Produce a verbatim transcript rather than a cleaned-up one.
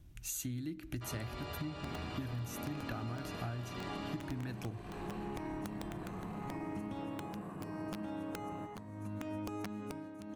Selig bezeichneten ihren Stil damals als Hippie Metal.